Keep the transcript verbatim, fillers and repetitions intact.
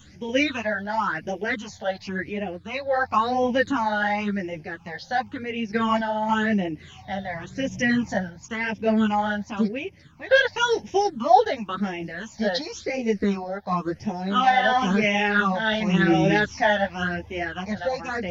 believe it or not, the legislature, you know, they work all the time, and they've got their subcommittees going on, and, and their assistants and staff going on. So we we got a full, full building behind us. Did you say that they work all the time? Oh, yeah, I know. That's kind of a, yeah, that's an overstatement.